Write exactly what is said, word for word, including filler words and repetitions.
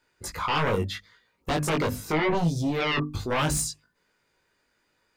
college, that's like a thirty year plus